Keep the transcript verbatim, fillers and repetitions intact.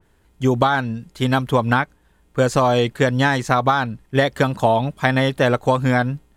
อยู่บ้านที่น้ำท่วมหนักเพื่อซอยเคลื่อนย้ายชาวบ้านและเครื่องของภายในแต่ละครัวเรือน